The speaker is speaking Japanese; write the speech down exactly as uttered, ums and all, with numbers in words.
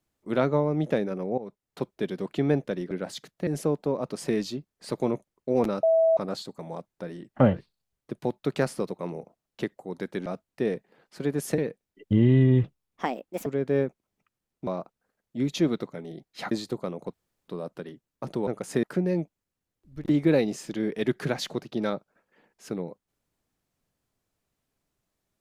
裏側みたいなのを撮ってるドキュメンタリーがあるらしくて、戦争とあと政治、そこのオーナーの話とかもあったり、はい。で、ポッドキャストとかも結構出てるのがあって、それでせ、えー、はい。で、そそれで、まあ、YouTube とかにひゃくじとかのことだったり、あとはなんかせきゅうねんぶりぐらいにするエル・クラシコ的な、その